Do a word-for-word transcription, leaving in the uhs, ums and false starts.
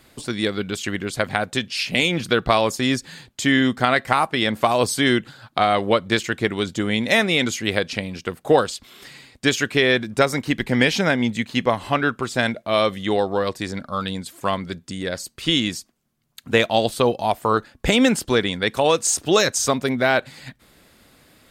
Most of the other distributors have had to change their policies to kind of copy and follow suit uh, what DistroKid was doing, and the industry had changed, of course. DistroKid doesn't keep a commission. That means you keep one hundred percent of your royalties and earnings from the D S Ps. They also offer payment splitting. They call it splits, something that